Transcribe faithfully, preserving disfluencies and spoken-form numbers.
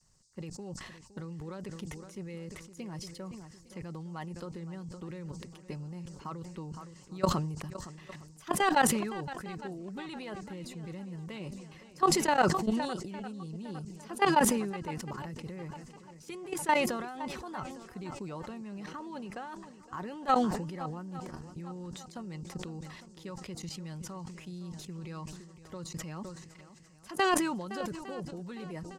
그리고 여러분 몰아듣기 특집의 특징 아시죠? 제가 너무 많이 떠들면 노래를 못 듣기 때문에 바로 또 이어갑니다. 찾아가세요. 그리고 오블리비언한테 준비를 했는데 청취자 공이일이 님이 찾아가세요에 대해서 말하기를 신디사이저랑 현악 그리고 여덟 명의 하모니가 아름다운 곡이라고 합니다. 이 추천 멘트도 기억해 주시면서 귀 기울여 들어주세요. 찾아가세요 먼저 듣고 오블리비언